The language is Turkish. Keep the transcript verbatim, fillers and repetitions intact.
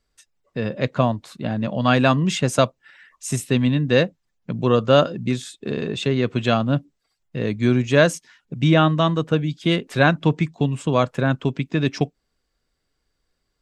e, account yani onaylanmış hesap sisteminin de burada bir e, şey yapacağını e, göreceğiz. Bir yandan da tabii ki Trend Topic konusu var. Trend Topic'te de çok